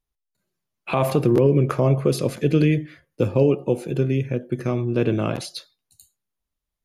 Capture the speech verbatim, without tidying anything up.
After the Roman conquest of Italy, the whole of Italy had become Latinized.